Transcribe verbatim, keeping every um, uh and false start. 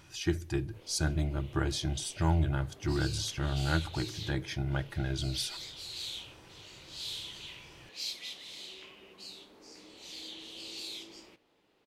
shifted, sending vibrations strong enough to register on earthquake detection mechanisms.